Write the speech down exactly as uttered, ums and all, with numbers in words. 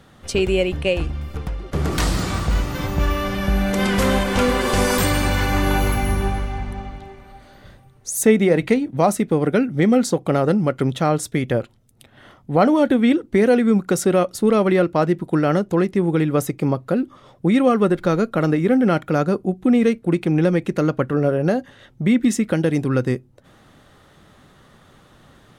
செய்தி அறிக்கை. செய்தி அறிக்கை வாசிப்பவர்கள் விமல் சொக்கநாதன் மற்றும் சார்ல்ஸ் பீட்டர். வனுவாட்டுவில் பேரழிவுமிக்க சூறா சூறாவளியால் பாதிப்புக்குள்ளான தொலைத்தீவுகளில் வசிக்கும் மக்கள் உயிர் வாழ்வதற்காக கடந்த இரண்டு நாட்களாக உப்பு நீரை குடிக்கும் நிலைமைக்கு தள்ளப்பட்டுள்ளனர் என பிபிசி கண்டறிந்துள்ளது.